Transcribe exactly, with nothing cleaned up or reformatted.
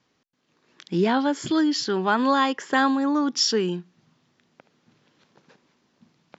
Я вас слышу, ван лайк самый лучший.